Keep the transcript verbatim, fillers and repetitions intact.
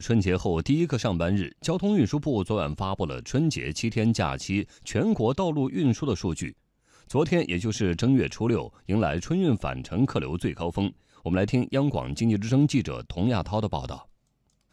春节后第一个上班日，交通运输部昨晚发布了春节七天假期全国道路运输的数据。昨天，也就是正月初六，迎来春运返程客流最高峰。我们来听央广经济之声记者童亚涛的报道。